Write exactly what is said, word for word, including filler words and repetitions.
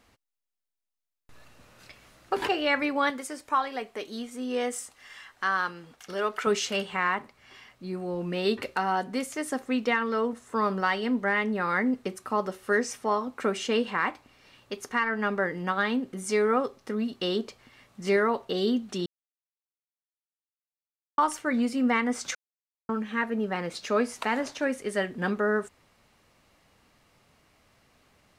Okay everyone, this is probably like the easiest um, little crochet hat you will make. Uh, this is a free download from Lion Brand Yarn. It's called the First Fall Crochet Hat. It's pattern number nine zero three eight zero A D. Calls for using Vanna's Choice. I don't have any Vanna's Choice. Vanna's Choice is a number